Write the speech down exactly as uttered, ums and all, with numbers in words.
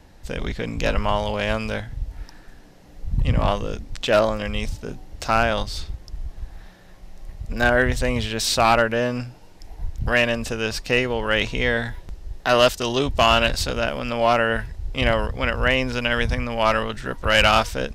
that we couldn't get them all the way under, you know, all the gel underneath the tiles. Now everything's just soldered in. Ran into this cable right here. I left a loop on it so that when the water, you know, when it rains and everything, the water will drip right off it.